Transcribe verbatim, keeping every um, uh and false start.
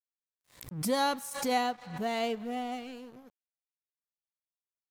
Dubstep, baby.